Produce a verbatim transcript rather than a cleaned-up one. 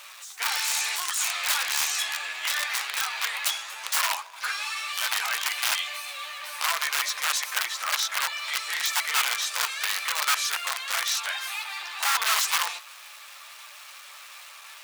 läbi halli kivi. Plaaditäis klassikalist raskerokki eesti keeles toob teie kevadesse kontraste. Kuule Eesti rock!